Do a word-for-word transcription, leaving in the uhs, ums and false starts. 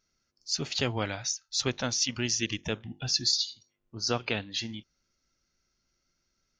Sophia Wallace souhaite ainsi briser les tabous associés aux organes génitaux.